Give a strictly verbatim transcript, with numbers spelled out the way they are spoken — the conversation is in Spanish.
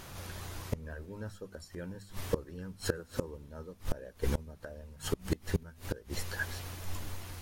En algunas ocasiones podían ser sobornados para que no mataran a sus víctimas previstas.